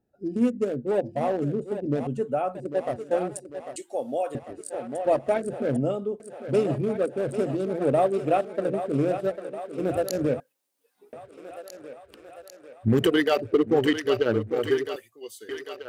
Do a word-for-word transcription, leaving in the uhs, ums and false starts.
líder global no segmento de dados e cotações de commodities. Boa tarde, Fernando. Bem-vindo aqui ao C B N Rural e grato pela gentileza de nos atender. Muito obrigado pelo convite, Rogério. Prazer estar aqui com você.